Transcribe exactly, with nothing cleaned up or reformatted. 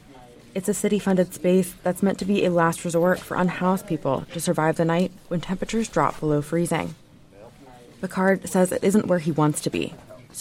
It's a city-funded space that's meant to be a last resort for unhoused people to survive the night when temperatures drop below freezing. Picard says it isn't where he wants to be,